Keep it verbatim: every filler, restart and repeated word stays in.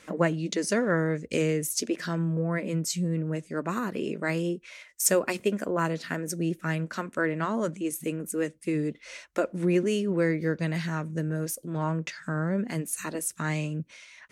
what you deserve is to become more in tune with your body, right? So I think a lot of times we find comfort in all of these things with food, but really where you're going to have the most long-term and satisfying